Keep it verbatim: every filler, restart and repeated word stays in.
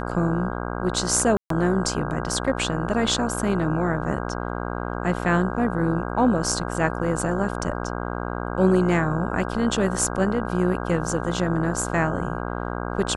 comb, which is so well known to you by description that I shall say no more of it. I found my room almost exactly as I left it, only now I can enjoy the splendid view it gives of the Gemenos Valley, which